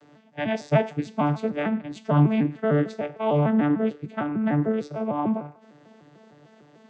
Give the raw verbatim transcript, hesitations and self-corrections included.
And as such, we sponsor them and strongly encourage that all our members become members of AMBA.